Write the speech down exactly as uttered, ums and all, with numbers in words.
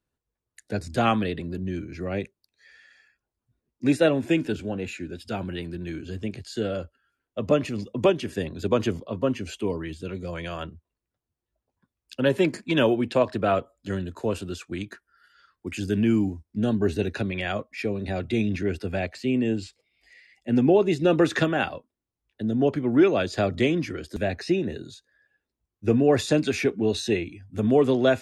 that's dominating the news, right? At least I don't think there's one issue that's dominating the news. I think it's uh, a bunch of a bunch of things, a bunch of a bunch of stories that are going on. And I think, you know, what we talked about during the course of this week, which is the new numbers that are coming out showing how dangerous the vaccine is. And the more these numbers come out, and the more people realize how dangerous the vaccine is, the more censorship we'll see, the more the left